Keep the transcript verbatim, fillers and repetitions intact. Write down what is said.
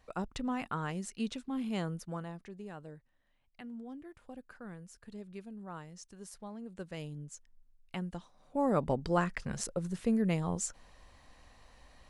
up to my eyes each of my hands one after the other, and wondered what occurrence could have given rise to the swelling of the veins and the horrible blackness of the fingernails.